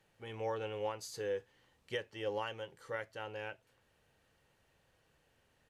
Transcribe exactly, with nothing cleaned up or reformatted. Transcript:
me more than once to get the alignment correct on that.